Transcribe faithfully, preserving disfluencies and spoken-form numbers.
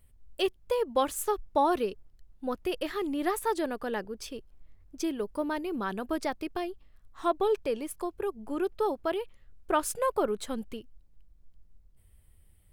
ଏତେ ବର୍ଷ ପରେ, ମୋତେ ଏହା ନିରାଶାଜନକ ଲାଗୁଛି ଯେ ଲୋକମାନେ ମାନବଜାତି ପାଇଁ ହବଲ୍ ଟେଲିସ୍କୋପ୍‌ର ଗୁରୁତ୍ୱ ଉପରେ ପ୍ରଶ୍ନ କରୁଛନ୍ତି।